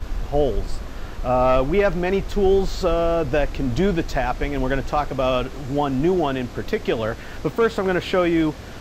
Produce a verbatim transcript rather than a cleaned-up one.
holes. Uh, we have many tools uh, that can do the tapping, and we're going to talk about one new one in particular. But first I'm going to show you